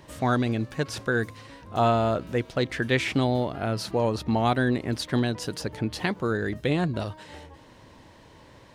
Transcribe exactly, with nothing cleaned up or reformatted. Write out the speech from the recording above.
Performing in Pittsburgh, uh, they play traditional as well as modern instruments. It's a contemporary band, though.